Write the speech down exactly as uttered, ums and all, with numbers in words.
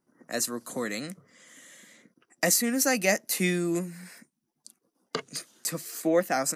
as recording. As soon as I get to to four thousand